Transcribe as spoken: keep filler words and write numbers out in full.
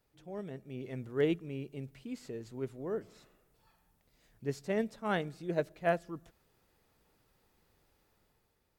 torment me and break me in pieces with words. This ten times you have cast reproach